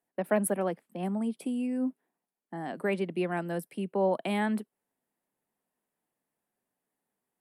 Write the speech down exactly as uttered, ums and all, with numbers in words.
the friends that are like family to you. Uh, great day to be around those people. And